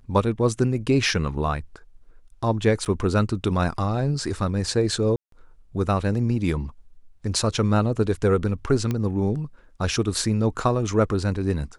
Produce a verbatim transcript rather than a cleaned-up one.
but it was the negation of light. Objects were presented to my eyes, if I may say so, without any medium, in such a manner that if there had been a prism in the room, I should have seen no colors represented in it.